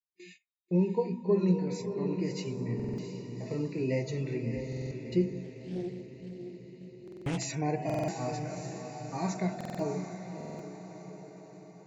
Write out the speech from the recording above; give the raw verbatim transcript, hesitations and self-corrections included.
उनको इक्वल नहीं कर सकता उनके अचीवमेंट या फिर उनके लेजेंडरी है। ठीक, हमारे पास आस्क आस्क आता हो